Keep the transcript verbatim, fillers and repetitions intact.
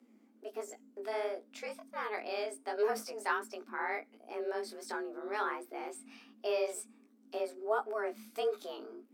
Because the truth of the matter is, the most exhausting part, and most of us don't even realize this, is is what we're thinking